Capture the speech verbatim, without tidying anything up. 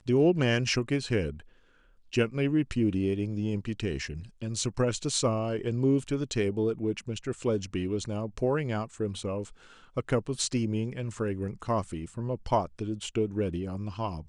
The old man shook his head, gently repudiating the imputation, and suppressed a sigh, and moved to the table at which Mister Fledgeby was now pouring out for himself a cup of steaming and fragrant coffee from a pot that had stood ready on the hob.